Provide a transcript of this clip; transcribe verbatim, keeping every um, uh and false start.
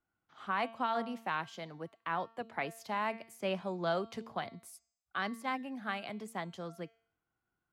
High quality fashion without the price tag. Say hello to Quince. I'm snagging high-end essentials like